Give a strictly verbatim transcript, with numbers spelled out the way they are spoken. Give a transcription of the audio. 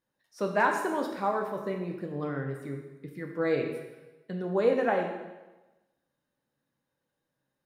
So that's the most powerful thing you can learn if you're if you're brave. And the way that I